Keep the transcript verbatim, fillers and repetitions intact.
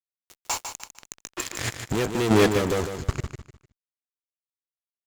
Нет, мне некогда.